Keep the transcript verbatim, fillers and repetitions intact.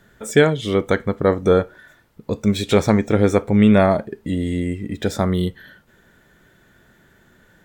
że tak naprawdę o tym się czasami trochę zapomina i, i czasami